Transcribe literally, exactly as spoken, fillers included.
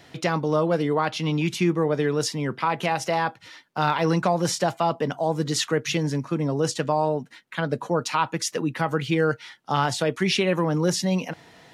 down below, whether you're watching in YouTube or whether you're listening to your podcast app. Uh, I link all this stuff up in all the descriptions, including a list of all kind of the core topics that we covered here. Uh, so I appreciate everyone listening. And